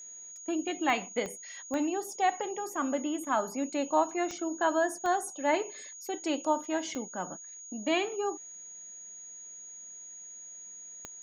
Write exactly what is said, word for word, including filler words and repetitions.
Think it like this: when you step into somebody's house, you take off your shoe covers first, right? So take off your shoe cover, then you